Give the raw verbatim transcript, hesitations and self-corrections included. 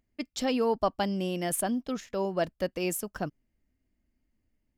ಯದೃಚ್ಛಯೋಪಪನ್ನೇನ ಸಂತುಷ್ಟೋ ವರ್ತತೆ ಸುಖಂ।